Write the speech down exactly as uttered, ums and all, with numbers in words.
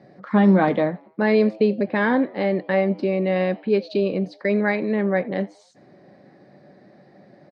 crime writer? My name's Niamh McCann and I'm doing a PhD in screenwriting and rightness.